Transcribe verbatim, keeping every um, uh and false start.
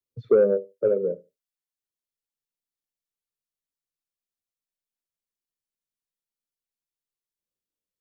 soit à la mer.